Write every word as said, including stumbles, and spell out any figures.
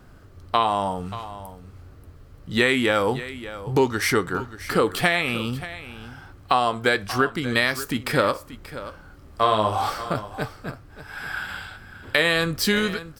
um, um yayo, yayo, booger sugar, booger sugar cocaine, cocaine, um, that drippy, um, that nasty, drippy cup, nasty cup, oh, oh. and to and the,